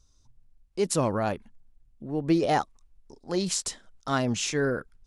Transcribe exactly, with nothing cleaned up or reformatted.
It's all right. We'll be at least, I am sure,